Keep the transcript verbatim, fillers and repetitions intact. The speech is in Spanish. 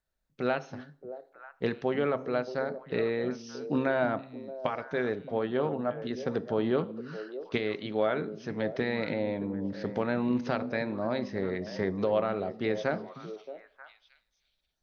Plaza. El pollo a la plaza es una parte del pollo, una pieza de pollo que igual se mete en, se pone en un sartén, ¿no? Y se, se dora la pieza